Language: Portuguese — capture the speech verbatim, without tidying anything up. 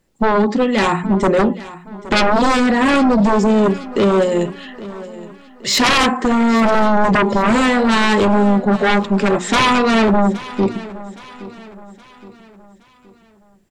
com outro olhar, entendeu? Pra mim era, ai meu Deus, é, é, chata, eu não dou com ela, eu não concordo com o que ela fala, eu não,